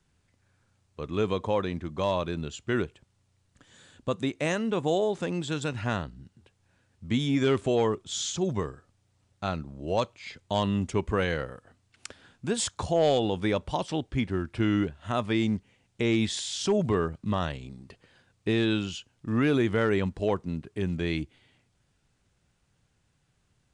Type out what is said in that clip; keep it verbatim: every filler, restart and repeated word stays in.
but live according to God in the Spirit. But the end of all things is at hand. Be ye therefore sober, and watch unto prayer. This call of the Apostle Peter to having a sober mind is really very important in the